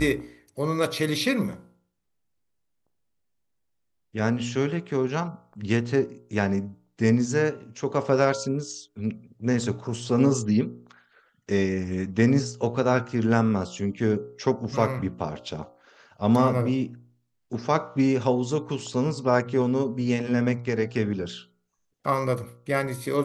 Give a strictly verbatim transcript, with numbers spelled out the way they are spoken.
onunla çelişir mi? Yani şöyle ki hocam, yete yani denize çok affedersiniz, neyse kussanız diyeyim, e, deniz o kadar kirlenmez çünkü çok ufak Hı, bir parça. Ama anladım. bir ufak bir havuza kussanız belki onu bir yenilemek gerekebilir. Anladım. Yani o